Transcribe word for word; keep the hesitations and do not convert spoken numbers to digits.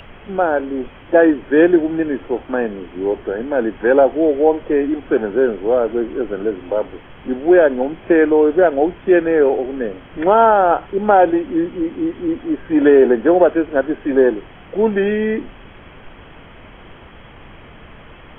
imali kayiveli ku-Ministry of Mines yodwa, imali ivela kuwo konke imisebenzi eyenziwayo ezweni leZimbabwe, ibuya ngomthelo, ibuya ngokutshiyeneyo okuningi. Nxa imali isilele njengoba sesingathi isilele kuli